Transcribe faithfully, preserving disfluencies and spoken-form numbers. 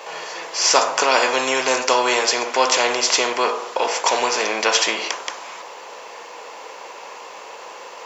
Sakra Avenue Lentorway and Singapore Chinese Chamber of Commerce and Industry.